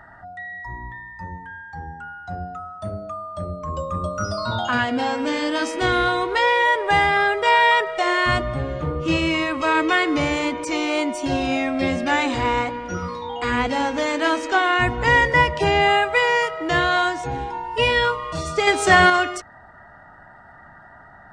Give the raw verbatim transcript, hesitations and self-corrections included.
I'm a little snowman, round and fat. Here are my mittens, here is my hat. Add a little scarf and a carrot nose. You stand so